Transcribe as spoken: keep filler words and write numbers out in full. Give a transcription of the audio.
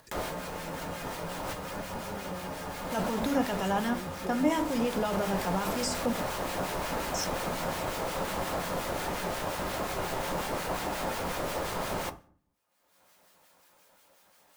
La cultura catalana també ha acollit l'obra de Cavafis com